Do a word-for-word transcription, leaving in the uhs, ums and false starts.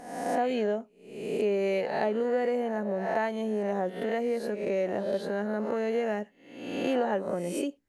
sabido que hay lugares en las montañas y en las alturas y eso que las personas no han podido llegar y los halcones sí.